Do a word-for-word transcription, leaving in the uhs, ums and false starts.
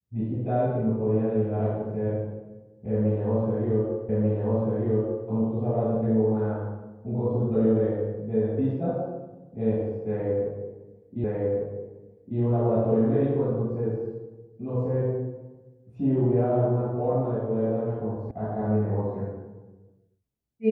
digital que me podían ayudar a crecer eh, mi negocio deriva, eh, mi negocio deriva. Como tú sabrás, yo tengo una, un consultorio de, de dentistas, este, y, de- y un laboratorio médico, entonces no sé si hubiera alguna forma de poder darme a conocer acá mi negocio.